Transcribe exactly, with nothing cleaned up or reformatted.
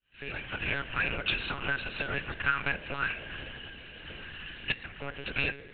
Feeling for the airplane, which is so necessary for combat flight. It's important to me